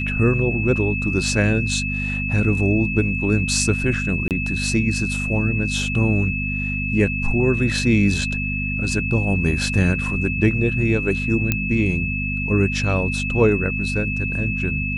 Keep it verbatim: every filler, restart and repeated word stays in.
nocturnal riddle to the sands had of old been glimpsed sufficiently to seize its form and stone, yet poorly seized, as a doll may stand for the dignity of a human being, or a child's toy represent an engine.